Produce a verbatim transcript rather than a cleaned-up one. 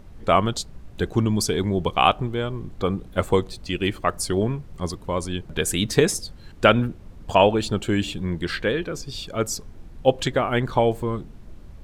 damit, der Kunde muss ja irgendwo beraten werden, dann erfolgt die Refraktion, also quasi der Sehtest. Dann brauche ich natürlich ein Gestell, das ich als Optiker einkaufe.